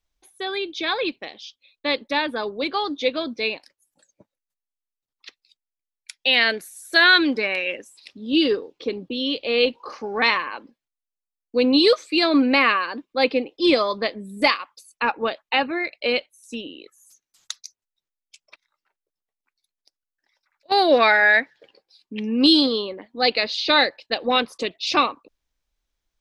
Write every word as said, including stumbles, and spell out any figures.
silly jellyfish that does a wiggle jiggle dance. And some days you can be a crab. When you feel mad, like an eel that zaps at whatever it sees. Or mean, like a shark that wants to chomp